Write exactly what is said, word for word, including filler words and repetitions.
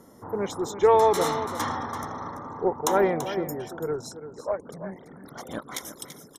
finish this job and walk away and she'll be as good as you like, you know? Yep.